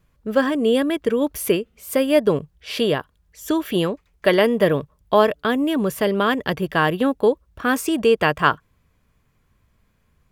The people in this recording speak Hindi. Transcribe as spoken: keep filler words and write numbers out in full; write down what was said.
वह नियमित रूप से सय्यदों, शिया, सूफियों, कलंदरों और अन्य मुसलमान अधिकारियों को फांसी देता था।